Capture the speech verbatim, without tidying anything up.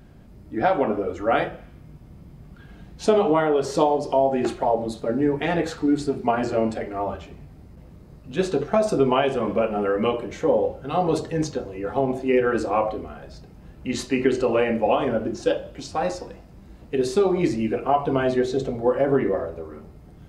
You have one of those, right? Summit Wireless solves all these problems with our new and exclusive MyZone technology. Just a press of the MyZone button on the remote control, and almost instantly your home theater is optimized. Each speaker's delay and volume have been set precisely. It is so easy you can optimize your system wherever you are in the room.